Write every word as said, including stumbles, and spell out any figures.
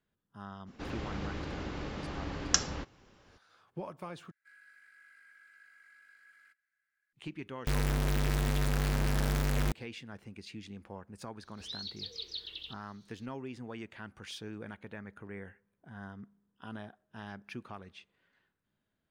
Um, if you want to manage that. What advice would keep your doors open? Education, I think, is hugely important. It's always going to stand to you. Um, there's no reason why you can't pursue an academic career um, and a, uh, through college.